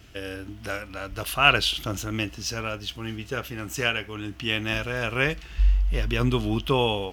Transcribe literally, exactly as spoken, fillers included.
eh, da, da, da fare sostanzialmente, c'era disponibilità finanziaria con il P N R R e abbiamo dovuto